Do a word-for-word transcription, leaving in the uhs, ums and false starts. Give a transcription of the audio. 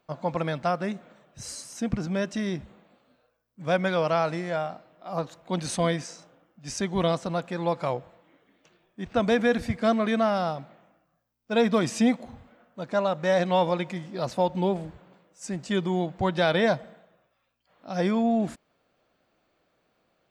uma complementada aí, simplesmente vai melhorar ali a, as condições de segurança naquele local. E também verificando ali na trezentos e vinte e cinco, naquela B R nova ali, que asfalto novo, sentido Porto de Areia, aí o